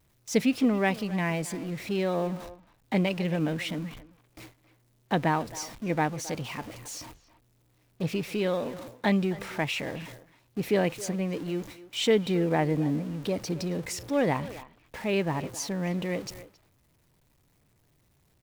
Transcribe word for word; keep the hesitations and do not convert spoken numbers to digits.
So if you can recognize that you feel a negative emotion about your Bible study habits, if you feel undue pressure, you feel like it's something that you should do rather than that you get to do, explore that. Pray about it. Surrender it.